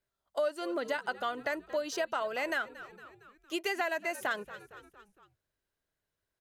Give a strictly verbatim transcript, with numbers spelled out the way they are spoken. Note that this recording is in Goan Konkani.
अजून म्हज्या अकावंटांत पयशे पावले ना. कितें जालां तें सांग.